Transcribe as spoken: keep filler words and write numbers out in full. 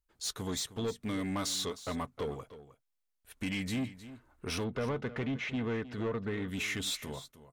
сквозь плотную массу аматола. Впереди желтовато-коричневое твердое вещество.